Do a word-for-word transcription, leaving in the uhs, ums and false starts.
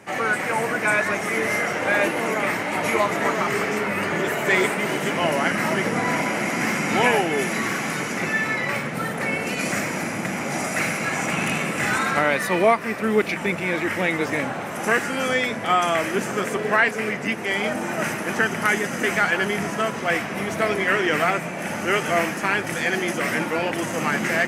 For you know, older guys like you that do all the more complex. Just save people to, oh, I'm freaking. Whoa! Alright, so walk me through what you're thinking as you're playing this game. Personally, um, this is a surprisingly deep game in terms of how you have to take out enemies and stuff. Like he was telling me earlier, a lot of there are um, times when the enemies are invulnerable to my attack.